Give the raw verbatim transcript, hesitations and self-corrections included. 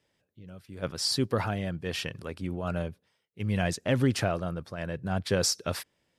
You know, if you have a super high ambition, like you want to immunize every child on the planet, not just a